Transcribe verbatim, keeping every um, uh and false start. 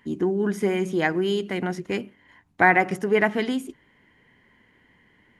y dulces y agüita y no sé qué, para que estuviera feliz.